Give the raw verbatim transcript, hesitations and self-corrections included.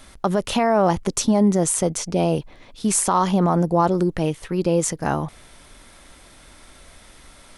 A vaquero at the tienda said today he saw him on the Guadalupe three days ago.